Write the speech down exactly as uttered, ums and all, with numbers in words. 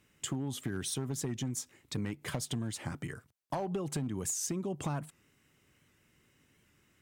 tools for your service agents to make customers happier. All built into a single platform.